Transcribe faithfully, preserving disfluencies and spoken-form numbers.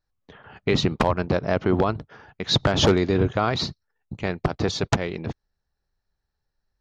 It's important that everyone, especially little guys, can participate in the